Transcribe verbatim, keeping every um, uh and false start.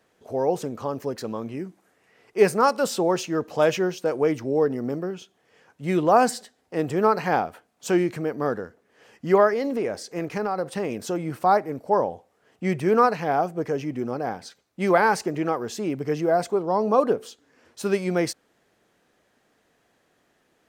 quarrels and conflicts among you? Is not the source your pleasures that wage war in your members? You lust and do not have, so you commit murder. You are envious and cannot obtain, so you fight and quarrel. You do not have because you do not ask. You ask and do not receive because you ask with wrong motives, so that you may